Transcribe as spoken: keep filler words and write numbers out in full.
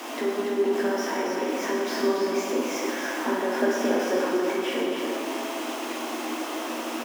to biblical science and some small mistakes on the first day of the competition.